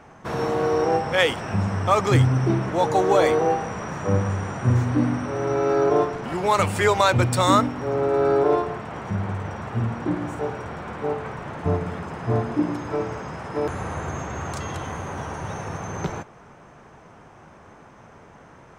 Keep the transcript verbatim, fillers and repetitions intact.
Hey, ugly, walk away. You want to feel my baton?